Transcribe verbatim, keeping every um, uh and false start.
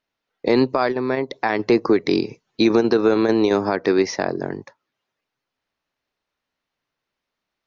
In Parliament antiquity, even the women knew how to be silent.